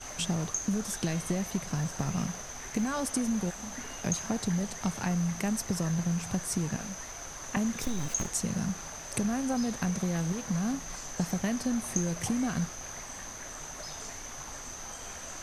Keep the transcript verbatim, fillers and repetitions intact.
schaut, wird es gleich sehr viel greifbarer. Genau aus diesem Grund nehme ich euch heute mit auf einen ganz besonderen Spaziergang. Einen Klimaspaziergang. Gemeinsam mit Andrea Wegner, Referentin für Klima-